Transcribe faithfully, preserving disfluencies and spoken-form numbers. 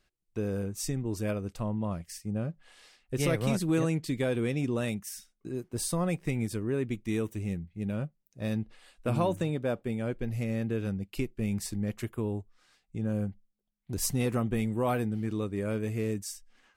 the cymbals out of the tom mics, you know? It's yeah, like right. he's willing yep. to go to any lengths. The, the sonic thing is a really big deal to him, you know? And the mm. whole thing about being open-handed and the kit being symmetrical, you know, the snare drum being right in the middle of the overheads,